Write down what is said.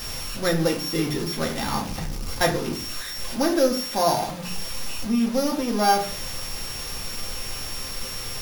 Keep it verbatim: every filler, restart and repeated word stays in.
we're in late stages right now, I believe. When those fall, we will be left